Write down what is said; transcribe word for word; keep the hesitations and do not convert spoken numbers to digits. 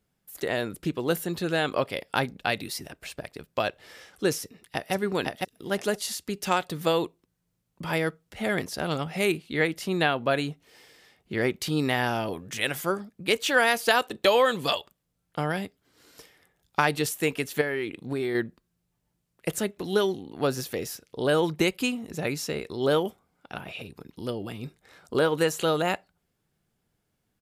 and people listen to them. Okay, I, I do see that perspective. But listen, everyone, like, let's just be taught to vote by our parents. I don't know. Hey, you're eighteen now, buddy. You're eighteen now, Jennifer. Get your ass out the door and vote. All right? I just think it's very weird. It's like Lil, what's his face? Lil Dicky? Is that how you say it? Lil? I hate when Lil Wayne. Lil this, Lil that.